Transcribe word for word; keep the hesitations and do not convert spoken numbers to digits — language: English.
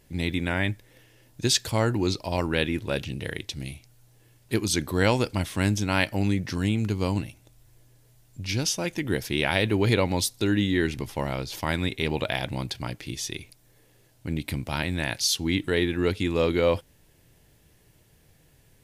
eighty-nine, this card was already legendary to me. It was a grail that my friends and I only dreamed of owning. Just like the Griffey, I had to wait almost thirty years before I was finally able to add one to my P C. When you combine that sweet rated rookie logo